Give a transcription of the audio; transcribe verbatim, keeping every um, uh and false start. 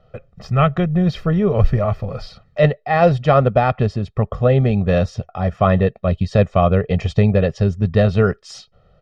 But it's not good news for you, O Theophilus. And as John the Baptist is proclaiming this, I find it, like you said, Father, interesting that it says the deserts.